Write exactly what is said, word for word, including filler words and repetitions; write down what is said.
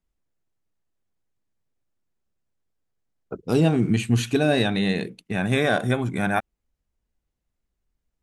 هي مش مشكلة يعني، يعني هي هي مش يعني